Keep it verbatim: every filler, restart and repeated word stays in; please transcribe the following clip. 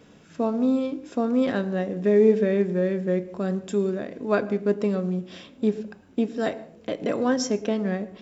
for me for me I'm like very very very very 关注 like what people think of me if if like at that one second right